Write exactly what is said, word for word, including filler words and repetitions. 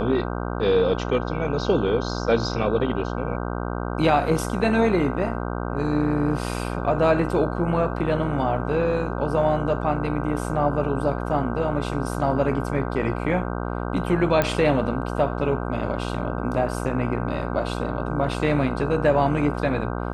Abi e, açık öğretimler nasıl oluyor? Sadece sınavlara giriyorsun değil mi? Ya eskiden öyleydi. Ee, adaleti okuma planım vardı. O zaman da pandemi diye sınavlara uzaktandı ama şimdi sınavlara gitmek gerekiyor. Bir türlü başlayamadım. Kitapları okumaya başlayamadım. Derslerine girmeye başlayamadım. Başlayamayınca da devamını getiremedim.